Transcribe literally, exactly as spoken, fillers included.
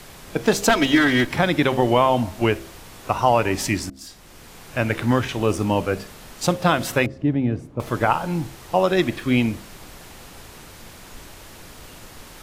At this time of year, you kind of get overwhelmed with the holiday seasons and the commercialism of it. Sometimes Thanksgiving is the forgotten holiday between